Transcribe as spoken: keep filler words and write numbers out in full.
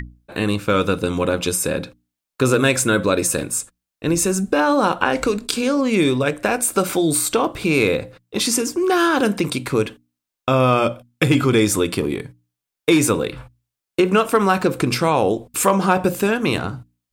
any further than what I've just said, because it makes no bloody sense. And he says, Bella, I could kill you. Like, that's the full stop here. And she says, nah, I don't think you could. Uh, he could easily kill you. Easily. If not from lack of control, from hypothermia.